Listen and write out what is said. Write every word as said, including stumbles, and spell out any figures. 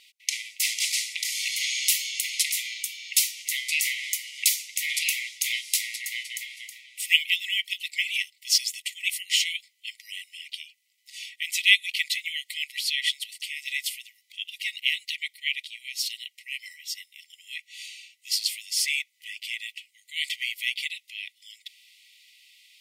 From Illinois Public Media, this is The twenty-first Show. I'm Brian Mackey. And today we continue our conversations with candidates for the Republican and Democratic U S Senate primaries in Illinois. This is for the seat vacated, or going to be vacated by long